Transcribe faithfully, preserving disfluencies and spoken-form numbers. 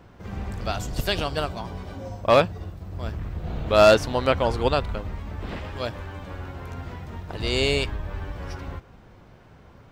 Bah, son petit flingue, j'aimerais bien l'avoir. Ah ouais? Ouais. Bah, c'est moins bien qu'un lance-grenade quand même. Ouais. Allez.